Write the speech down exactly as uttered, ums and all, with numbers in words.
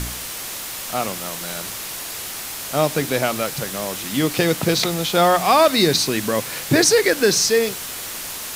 I don't know, man. I don't think they have that technology. You okay with pissing in the shower? Obviously, bro. Pissing in the sink